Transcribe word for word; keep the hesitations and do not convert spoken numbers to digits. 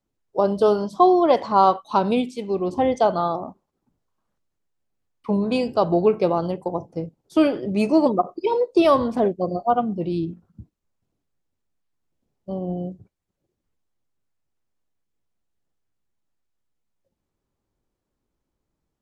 완전 서울에 다 과밀집으로 살잖아. 좀비가 먹을 게 많을 것 같아. 술, 미국은 막 띄엄띄엄 살잖아, 사람들이. 어,